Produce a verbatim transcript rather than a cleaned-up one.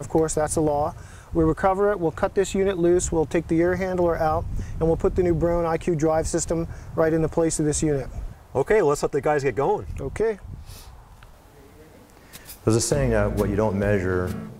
Of course, that's the law. We recover it, we'll cut this unit loose, we'll take the air handler out, and we'll put the new Broen I Q drive system right in the place of this unit. Okay, let's let the guys get going. Okay. There's a saying that what you don't measure,